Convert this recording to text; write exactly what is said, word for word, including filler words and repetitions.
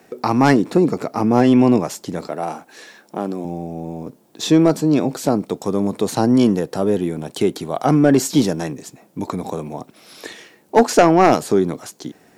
甘いとにかく甘いものが好きだから、あの週末に奥さんと子供とさんにんで食べるようなケーキはあんまり好きじゃないんですね、僕の子供は。奥さんはそういうのが好き